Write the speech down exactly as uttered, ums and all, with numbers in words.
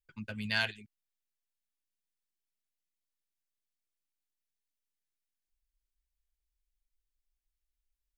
contaminar. el-